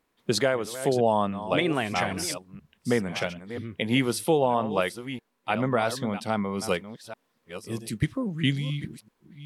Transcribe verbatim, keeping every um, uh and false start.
This guy was full on like mainland China, mainland China, and he was full on like. I remember asking one time. I was like, "Do people really